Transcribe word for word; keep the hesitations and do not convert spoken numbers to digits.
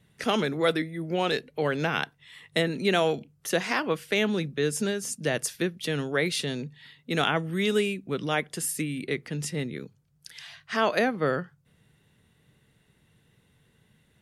coming, whether you want it or not. And, you know, to have a family business that's fifth generation, you know, I really would like to see it continue. However,